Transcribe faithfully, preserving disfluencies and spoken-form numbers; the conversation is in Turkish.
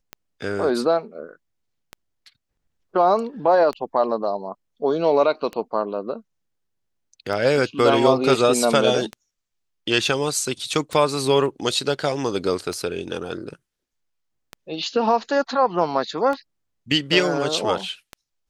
O Evet. yüzden e, şu an bayağı toparladı ama. Oyun olarak da toparladı. Ya evet, böyle Üçlüden yol kazası vazgeçtiğinden beri. falan yaşamazsa, ki çok fazla zor maçı da kalmadı Galatasaray'ın herhalde. E işte haftaya Trabzon maçı var. Bir, Ee, bir o maç o var.